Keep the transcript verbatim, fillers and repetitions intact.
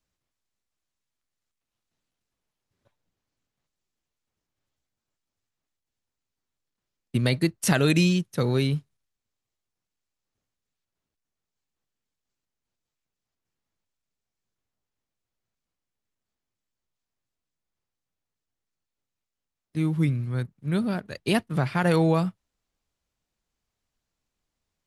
Thì mày cứ trả lời đi, trời ơi. Lưu huỳnh và nước á, S và hát hai ô á.